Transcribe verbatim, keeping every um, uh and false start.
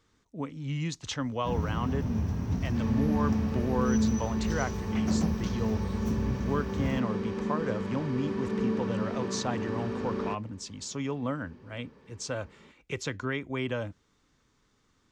When you use the term well-rounded, and, and the more boards and volunteer activities that you'll work in or be part of, you'll meet with people that are outside your own core competencies. So you'll learn, right? It's a, it's a great way to